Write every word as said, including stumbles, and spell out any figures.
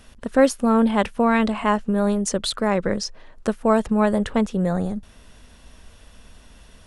The first loan had four and a half million subscribers, the fourth more than twenty million.